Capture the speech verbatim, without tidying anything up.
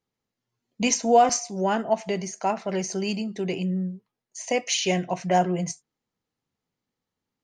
This was one of the discoveries leading to the inception of Darwin's theory.